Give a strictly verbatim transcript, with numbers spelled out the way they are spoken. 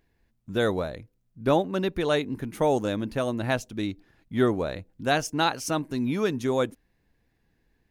their way. Don't manipulate and control them and tell them there has to be your way. That's not something you enjoyed.